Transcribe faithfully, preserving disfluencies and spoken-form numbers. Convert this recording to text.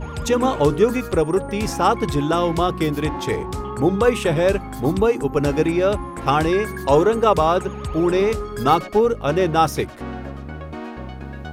જેમાં ઔદ્યોગિક પ્રવૃત્તિ સાત જિલ્લાઓમાં કેન્દ્રિત છે: મુંબઈ શહેર, મુંબઈ ઉપનગરીય, થાણે, ઔરંગાબાદ, પુણે, નાગપુર અને નાસિક.